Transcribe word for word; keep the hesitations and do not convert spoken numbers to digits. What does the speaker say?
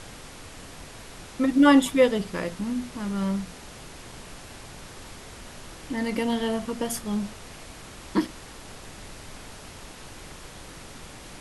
Mit neuen Schwierigkeiten, aber eine generelle Verbesserung.